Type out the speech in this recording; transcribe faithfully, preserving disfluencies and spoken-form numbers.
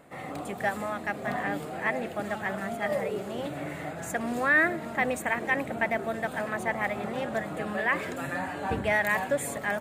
juga mewakafkan Al-Quran di Pondok Al-Mazhar hari ini. Semua kami serahkan kepada Pondok Al-Mazhar hari ini berjumlah tiga ratus Al-Quran.